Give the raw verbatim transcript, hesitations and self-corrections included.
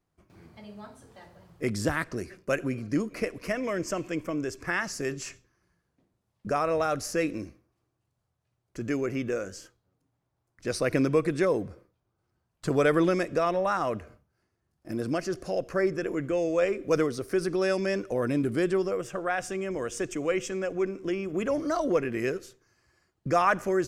And he wants it that way. Exactly. But we do can, can learn something from this passage. God allowed Satan to do what he does. Just like in the book of Job. To whatever limit God allowed. And as much as Paul prayed that it would go away, whether it was a physical ailment or an individual that was harassing him or a situation that wouldn't leave, we don't know what it is. God, for his